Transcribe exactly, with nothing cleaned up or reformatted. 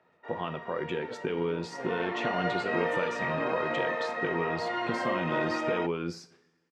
behind the project. There was the challenges that we were facing on the project. There was personas. There was